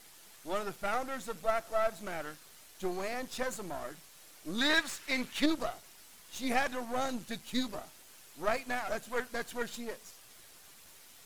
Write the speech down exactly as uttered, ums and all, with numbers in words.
one of the founders of Black Lives Matter, Joanne Chesimard, lives in Cuba. She had to run to Cuba right now. That's where, that's where she is.